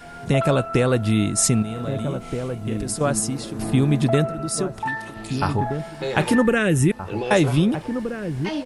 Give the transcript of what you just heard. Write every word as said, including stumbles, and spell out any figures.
Tem aquela tela de cinema ali, aquela tela de... e a pessoa assiste o filme de dentro do seu carro. Aqui no Brasil, vai vir... Aqui no Brasil...